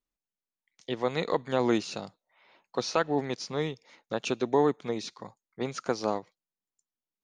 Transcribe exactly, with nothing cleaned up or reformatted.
І вони обнялися. Косак був міцний, наче дубовий пнисько. Він сказав: